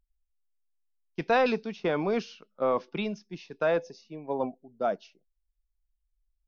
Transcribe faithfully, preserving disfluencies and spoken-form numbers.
В Китае летучая мышь, в принципе, считается символом удачи.